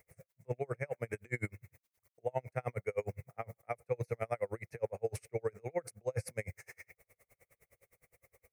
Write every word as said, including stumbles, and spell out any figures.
the Lord helped me to do a long time ago. I've, I've told somebody, I'm not going to retell the whole story. The Lord's blessed me